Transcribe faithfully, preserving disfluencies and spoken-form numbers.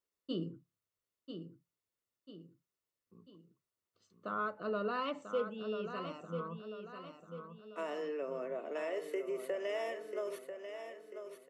I, I, I, I. Sta, allora, la S di Salerno. Allora, la S di Salerno, Salerno, Salerno.